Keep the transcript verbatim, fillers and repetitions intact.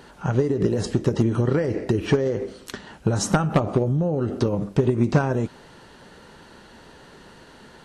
avere delle aspettative corrette, cioè la stampa può molto per evitare